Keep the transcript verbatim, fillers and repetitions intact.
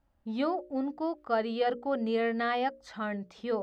यो उनको करियरको निर्णायक क्षण थियो।